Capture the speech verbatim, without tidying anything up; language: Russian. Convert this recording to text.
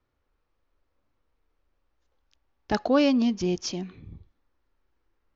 Такое не дети.